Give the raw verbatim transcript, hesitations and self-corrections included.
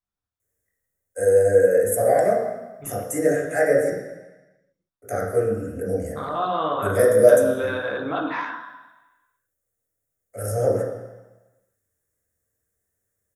آه، الفراعنة حاطين الحاجة دي بتاع كل موميا اه ولغاية ال- دلوقتي ال- موجود. الملح.